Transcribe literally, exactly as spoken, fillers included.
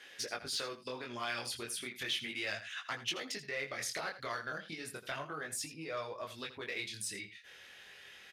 This episode, Logan Lyles with Sweetfish Media. I'm joined today by Scott Gardner. He is the founder and C E O of Liquid Agency.